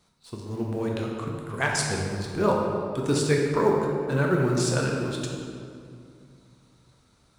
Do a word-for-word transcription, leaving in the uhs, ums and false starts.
So the little boy duck couldn't grasp it in his bill, but the stick broke, and everyone said it was too